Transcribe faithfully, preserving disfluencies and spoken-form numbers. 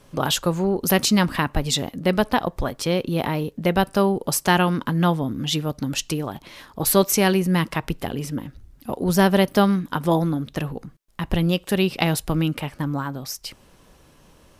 Blažkovú začínam chápať, že debata o plete je aj debatou o starom a novom životnom štýle, o socializme a kapitalizme, o uzavretom a voľnom trhu a pre niektorých aj o spomienkach na mladosť.